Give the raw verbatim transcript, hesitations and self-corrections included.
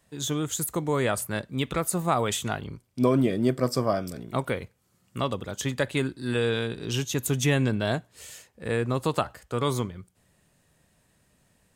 żeby wszystko było jasne, nie pracowałeś na nim? No nie, nie pracowałem na nim. Okej, okay. No dobra, czyli takie l- życie codzienne, no to tak, to rozumiem.